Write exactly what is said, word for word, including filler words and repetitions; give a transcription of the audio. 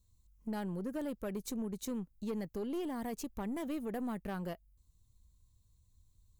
நான் முதுகலை படிச்சு முடிச்சும் என்ன தொல்லியல் ஆராய்ச்சி பண்ணவே விட மாட்றாங்க.